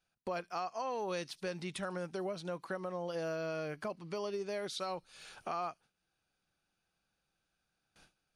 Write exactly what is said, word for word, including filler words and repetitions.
But, uh, oh, it's been determined that there was no criminal uh, culpability there. So, uh,